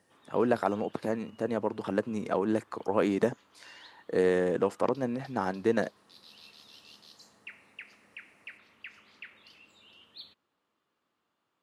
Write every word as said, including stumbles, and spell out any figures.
هقول لك على نقطة كان- تانية برضو خلتني اقول لك رأيي ده. آه، لو افترضنا ان احنا عندنا